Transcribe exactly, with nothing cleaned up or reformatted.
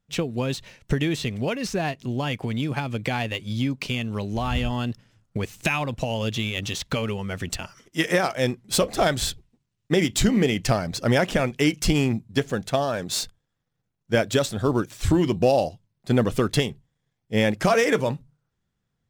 Mitchell was producing. What is that like when you have a guy that you can rely on without apology and just go to him every time? Yeah, and sometimes maybe too many times. I mean, I counted eighteen different times that Justin Herbert threw the ball to number thirteen and caught eight of them.